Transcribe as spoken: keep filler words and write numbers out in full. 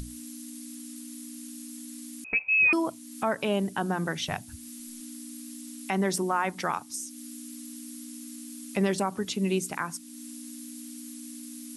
You are in a membership and there's live drops and there's opportunities to ask